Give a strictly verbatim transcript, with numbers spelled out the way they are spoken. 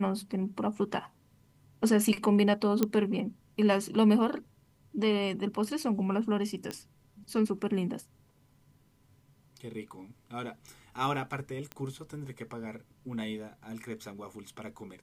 nos tienen pura fruta. O sea, sí combina todo súper bien. Y las, lo mejor de, del postre son como las florecitas. Son súper lindas. Qué rico. Ahora, ahora aparte del curso tendré que pagar una ida al Crepes and Waffles para comer.